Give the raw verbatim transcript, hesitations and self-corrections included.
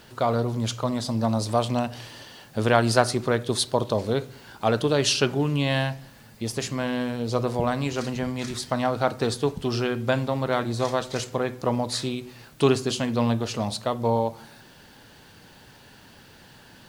Ale również konie są dla nas ważne w realizacji projektów sportowych, ale tutaj szczególnie jesteśmy zadowoleni, że będziemy mieli wspaniałych artystów, którzy będą realizować też projekt promocji turystycznej Dolnego Śląska, bo